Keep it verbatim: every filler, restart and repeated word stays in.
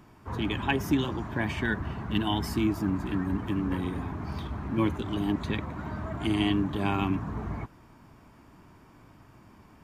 So you get high sea level pressure in all seasons in the, in the uh, North Atlantic, and um,